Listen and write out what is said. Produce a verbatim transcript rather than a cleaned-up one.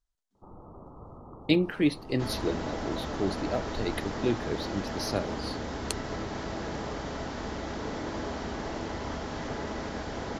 Increased insulin levels cause the uptake of glucose into the cells.